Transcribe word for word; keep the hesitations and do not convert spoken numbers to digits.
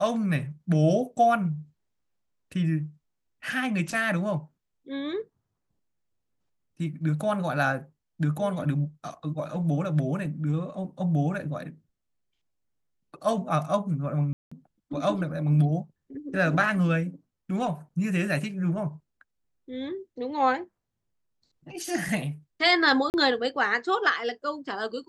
ông này, bố con thì hai người cha đúng không? Ừ. Thì đứa con gọi là đứa con gọi đứa ờ, gọi ông bố là bố này, đứa ông ông bố lại gọi ông à, ông gọi bằng gọi ông lại gọi bằng bố. Thế là ba người đúng không? Như thế giải thích đúng không? Ừ, đúng rồi. Thế là mỗi người được mấy quả, chốt lại là câu trả lời cuối cùng